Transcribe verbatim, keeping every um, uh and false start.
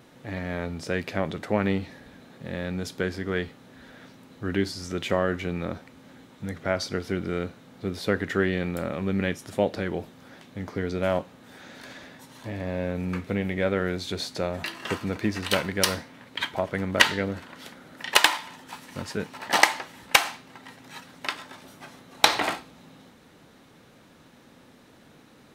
and say count to twenty, and this basically reduces the charge in the in the capacitor through the through the circuitry and uh, eliminates the fault table and clears it out. And putting it together is just uh, putting the pieces back together, just popping them back together. That's it.